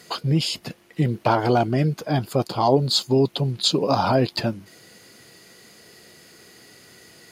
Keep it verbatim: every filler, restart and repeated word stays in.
nicht, im Parlament ein Vertrauensvotum zu erhalten.